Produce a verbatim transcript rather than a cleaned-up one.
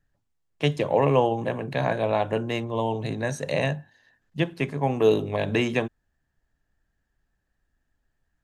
cái chỗ đó luôn để mình có thể gọi là running luôn, thì nó sẽ giúp cho cái con đường mà đi trong